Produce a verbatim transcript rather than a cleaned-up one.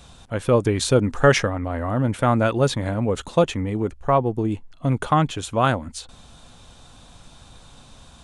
I felt a sudden pressure on my arm and found that Lessingham was clutching me with probably unconscious violence.